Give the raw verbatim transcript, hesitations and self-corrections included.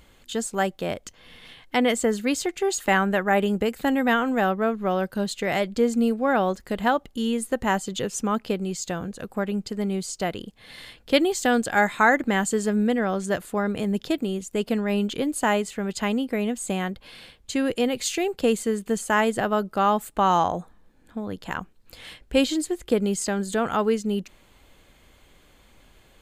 just like it. And it says, researchers found that riding Big Thunder Mountain Railroad roller coaster at Disney World could help ease the passage of small kidney stones, according to the new study. Kidney stones are hard masses of minerals that form in the kidneys. They can range in size from a tiny grain of sand to, in extreme cases, the size of a golf ball. Holy cow. Patients with kidney stones don't always need